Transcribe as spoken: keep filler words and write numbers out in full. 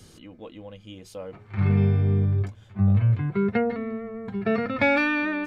you, what you want to hear. So